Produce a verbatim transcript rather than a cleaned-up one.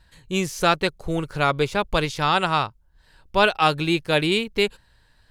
हिंसा ते खून-खराबे शा परेशान हा, पर अगली कड़ी ते